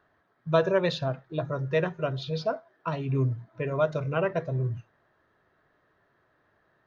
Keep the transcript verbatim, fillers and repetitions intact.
Va travessar la frontera francesa a Irun però va tornar a Catalunya.